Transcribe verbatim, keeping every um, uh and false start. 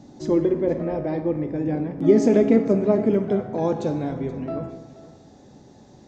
Shoulder पे रखना है बैग और निकल जाना है। ये सड़क है, पंद्रह किलोमीटर और चलना है अभी अपने को।